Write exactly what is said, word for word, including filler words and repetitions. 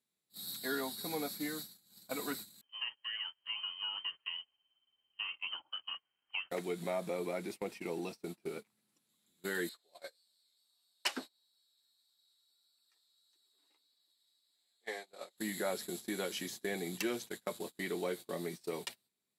Ariel, come on up here. I don't. I would my bow, but I just want you to listen to it. Very quiet. And uh, for you guys can see that she's standing just a couple of feet away from me, so